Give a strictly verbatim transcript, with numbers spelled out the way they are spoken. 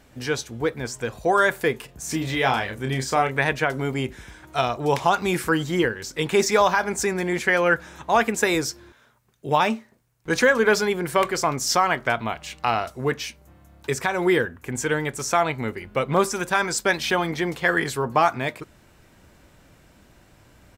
just witnessed the horrific C G I of the new Sonic the Hedgehog movie uh, will haunt me for years. In case y'all haven't seen the new trailer, all I can say is, why? The trailer doesn't even focus on Sonic that much, uh, which is kind of weird, considering it's a Sonic movie, but most of the time is spent showing Jim Carrey's Robotnik.